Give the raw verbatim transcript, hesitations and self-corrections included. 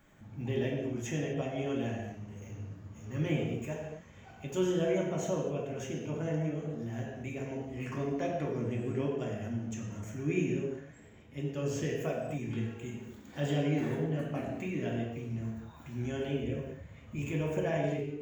de la incursión española en, en América. Entonces habían pasado cuatrocientos años, la, digamos, el contacto con Europa era mucho más fluido, entonces es factible que haya habido una partida de pino, piñonero, y que los frailes